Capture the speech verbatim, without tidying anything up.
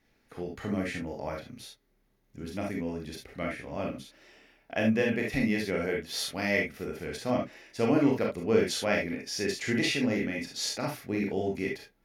called promotional items. There was nothing more than just promotional items. And then about ten years ago, I heard swag for the first time. So I went and looked up the word swag, and it says traditionally it means stuff we all get